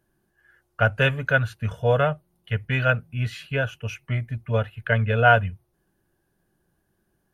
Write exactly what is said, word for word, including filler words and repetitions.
κατέβηκαν στη χώρα και πήγαν ίσια στο σπίτι του αρχικαγκελάριου.